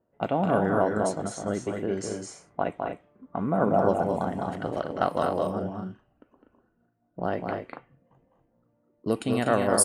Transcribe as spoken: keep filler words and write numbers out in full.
I don't want to reroll this honestly because, like, like I'm irrelevant line after that, that level one. Like, like looking, looking at a